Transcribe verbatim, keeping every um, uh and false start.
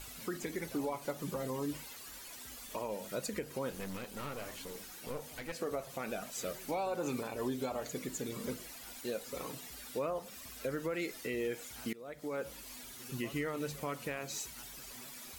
free ticket if we walked up in bright orange? Oh, that's a good point. They might not, actually. Well, I guess we're about to find out, so. Well, it doesn't matter. We've got our tickets anyway. Yep. So. Well, everybody, if you like what you hear on this podcast,